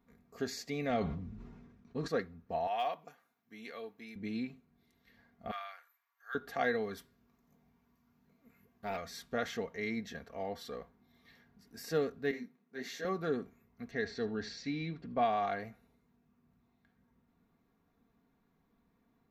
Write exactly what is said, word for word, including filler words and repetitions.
Christina, looks like Bob, B O B B. Uh, her title is uh, Special Agent also. So they they show the, okay, so received by